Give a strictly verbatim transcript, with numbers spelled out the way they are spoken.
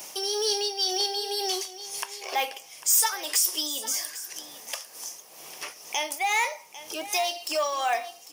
Like Sonic speed. And then you take your